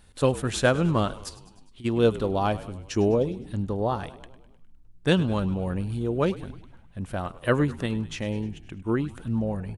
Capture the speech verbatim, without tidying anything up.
So for seven months, he lived a life of joy and delight. Then one morning he awakened and found everything changed to grief and mourning.